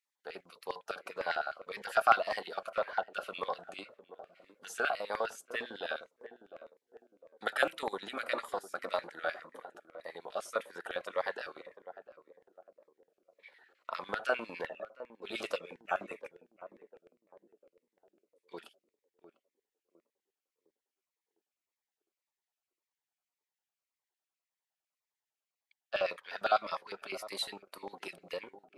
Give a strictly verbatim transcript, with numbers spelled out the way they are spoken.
بقيت باتوتر كده، بقيت بخاف على اهلي اكتر حتى في النقط دي. بس لا يعني هو ستيل مكانته ليه مكانة خاصة كده عند الواحد برضه، يعني مؤثر في ذكريات الواحد قوي. عامة قولي لي، طب انت عندك، قولي. آه كنت بحب العب مع اخويا بلاي ستيشن اتنين جدا.